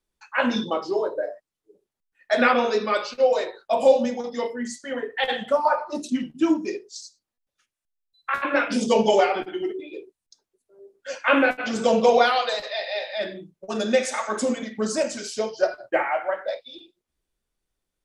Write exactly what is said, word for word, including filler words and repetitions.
I need my joy back. And not only my joy, uphold me with your free spirit. And God, if you do this, I'm not just going to go out and do it again. I'm not just going to go out and, and, and when the next opportunity presents itself, just dive right back in.